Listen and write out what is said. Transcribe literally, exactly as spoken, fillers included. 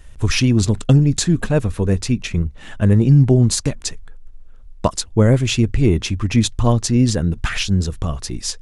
for she was not only too clever for their teaching and an inborn skeptic, but wherever she appeared she produced parties and the passions of parties.